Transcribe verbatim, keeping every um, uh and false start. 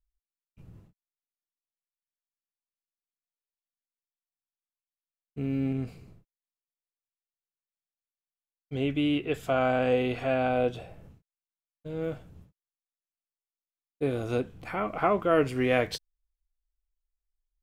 Hmm. Maybe if I had, uh, yeah, the how how guards react